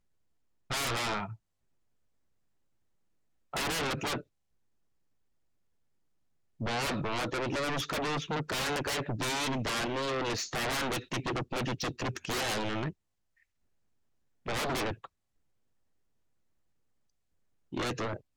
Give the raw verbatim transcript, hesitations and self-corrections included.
हाँ हाँ। अरे मतलब बहुत बहुत है, मतलब उसका जो उसमें कांड का एक वीर दानी और निष्ठावान व्यक्ति के रूप में जो चित्रित किया है उन्होंने, बहुत गजब। ये तो है।